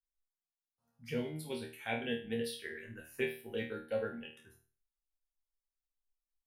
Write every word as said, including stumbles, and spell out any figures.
Jones was a cabinet minister in the Fifth Labour government